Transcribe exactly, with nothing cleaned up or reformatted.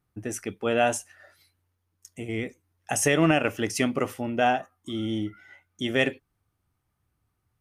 es que puedas eh, hacer una reflexión profunda y, y ver